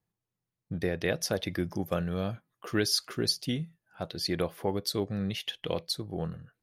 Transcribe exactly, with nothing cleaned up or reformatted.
Der derzeitige Gouverneur Chris Christie hat es jedoch vorgezogen, nicht dort zu wohnen.